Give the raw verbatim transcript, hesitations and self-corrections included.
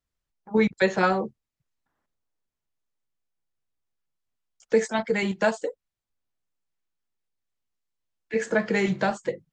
Muy pesado. ¿Te extracreditaste? ¿Te extracreditaste?